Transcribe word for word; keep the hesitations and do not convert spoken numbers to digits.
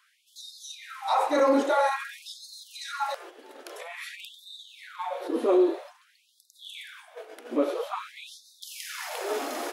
আজকের অনুষ্ঠানে সোশ্যাল বা সোশ্যাল